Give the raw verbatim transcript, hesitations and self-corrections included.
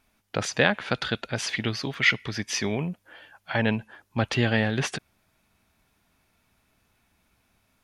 Das Werk vertritt als philosophische Position einen materialistischen